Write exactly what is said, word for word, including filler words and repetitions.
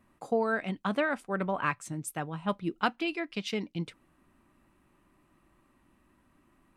core, and other affordable accents that will help you update your kitchen into